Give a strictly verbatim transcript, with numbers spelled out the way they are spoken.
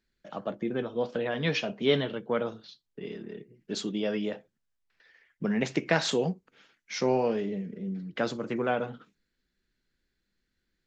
a partir de los dos, tres años ya tiene recuerdos de, de, de su día a día. Bueno, en este caso, yo, eh, en mi caso particular,